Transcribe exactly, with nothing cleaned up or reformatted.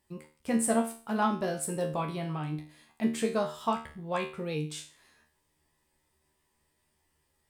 can set off alarm bells in their body and mind and trigger hot white rage.